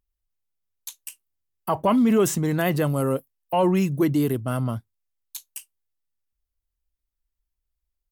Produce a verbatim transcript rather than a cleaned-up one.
Akwa mmiri osimiri Niger nwere ọrụ igwe dị ịrịba ama.